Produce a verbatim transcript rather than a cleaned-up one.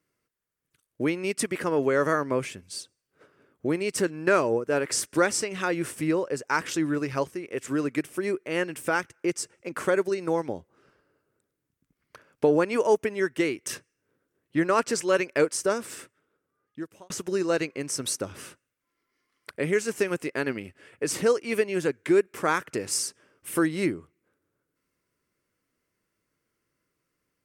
We need to become aware of our emotions. We need to know that expressing how you feel is actually really healthy. It's really good for you. And in fact, it's incredibly normal. But when you open your gate, you're not just letting out stuff, you're possibly letting in some stuff. And here's the thing with the enemy, is he'll even use a good practice for you.